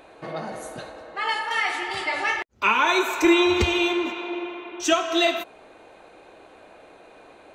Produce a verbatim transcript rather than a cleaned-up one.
Basta. Ma la fai finita, guarda. Ice cream! Chocolate!